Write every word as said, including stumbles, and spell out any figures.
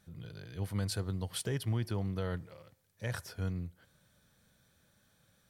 Heel veel mensen hebben nog steeds moeite om daar echt hun